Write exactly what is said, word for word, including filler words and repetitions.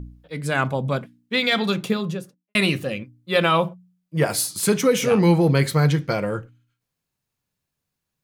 example, but being able to kill just anything, you know? Yes, situation yeah. removal makes magic better.